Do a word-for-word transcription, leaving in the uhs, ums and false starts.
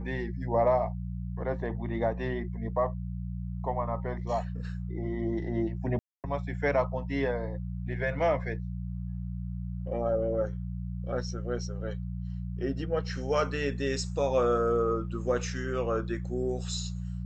et puis voilà, voilà c'est pour regarder, pour ne pas, comment on appelle ça, et, et pour ne pas se faire raconter euh, l'événement en fait. Ouais, ouais, ouais. Ouais, c'est vrai, c'est vrai. Et dis-moi, tu vois des, des sports euh, de voiture, euh, des courses,